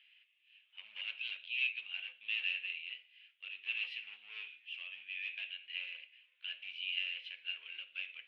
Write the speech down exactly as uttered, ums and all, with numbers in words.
हम बहुत लकी है कि भारत में रह रही है और इधर ऐसे लोग हुए, स्वामी विवेकानंद है, गांधी जी है, सरदार वल्लभ भाई पटेल